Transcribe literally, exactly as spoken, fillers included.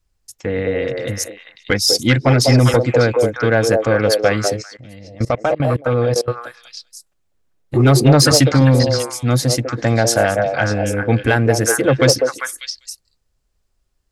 este, es, pues ir conociendo un poquito de culturas de todos los países, eh, empaparme de todo eso. No, no sé si tú, no sé si tú tengas a- algún plan de ese estilo, pues.